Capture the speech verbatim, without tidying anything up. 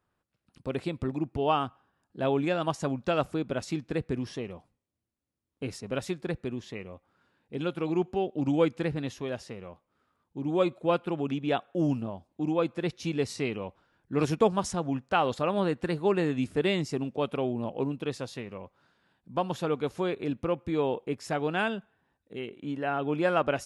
Por ejemplo, el grupo A, la goleada más abultada fue Brasil tres, Perú cero. Ese, Brasil tres, Perú cero. En el otro grupo, Uruguay tres, Venezuela cero. Uruguay cuatro, Bolivia uno. Uruguay tres, Chile cero. Los resultados más abultados, hablamos de tres goles de diferencia en un cuatro a uno o en un tres a cero. Vamos a lo que fue el propio hexagonal eh, y la goleada brasileña.